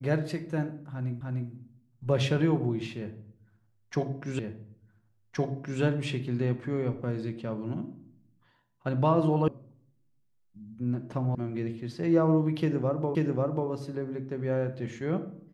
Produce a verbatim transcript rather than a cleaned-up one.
gerçekten hani hani başarıyor bu işi. Çok güzel. Çok güzel bir şekilde yapıyor yapay zeka bunu. Hani bazı olay ne- tam olmam gerekirse, yavru bir kedi var. Baba, kedi var. Babasıyla birlikte bir hayat yaşıyor.